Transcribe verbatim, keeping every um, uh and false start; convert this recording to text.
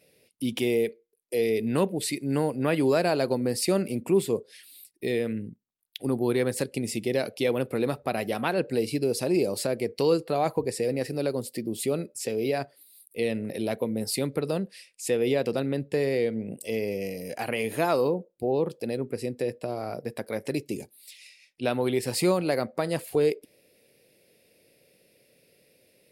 y que eh, no, no, no ayudara a la convención, incluso eh, uno podría pensar que ni siquiera que iba a poner problemas para llamar al plebiscito de salida, o sea que todo el trabajo que se venía haciendo en la Constitución se veía en, en la convención, perdón, se veía totalmente eh, arriesgado por tener un presidente de esta, de esta característica. La movilización, la campaña fue